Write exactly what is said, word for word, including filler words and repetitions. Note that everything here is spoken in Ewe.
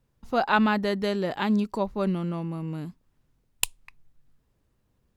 ƒe amadede le anyikɔ ƒe nɔnɔme me.